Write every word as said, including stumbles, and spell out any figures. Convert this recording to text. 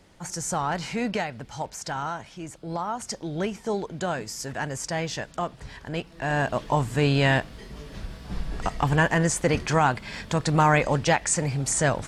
Must decide who gave the pop star his last lethal dose of anaesthesia, of, uh, of the uh, of an anaesthetic drug. Doctor Murray or Jackson himself.